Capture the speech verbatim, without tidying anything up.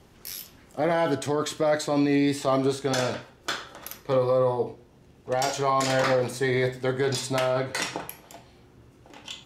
I don't have the torque specs on these, so I'm just gonna put a little ratchet on there and see if they're good and snug.